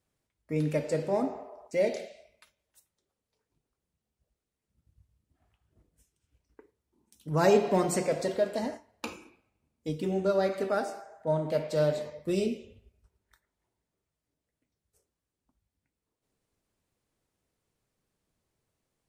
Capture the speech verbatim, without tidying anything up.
Queen capture pawn, check. White pawn से capture करता है, एक ही मूव है व्हाइट के पास. Pawn capture queen.